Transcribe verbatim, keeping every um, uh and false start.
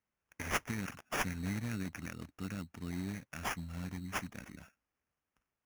Esther se alegra de que la doctora prohíbe a su madre visitarla.